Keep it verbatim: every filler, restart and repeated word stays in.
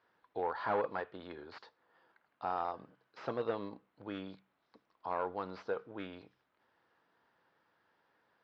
or how it might be used. Um, some of them we are ones that we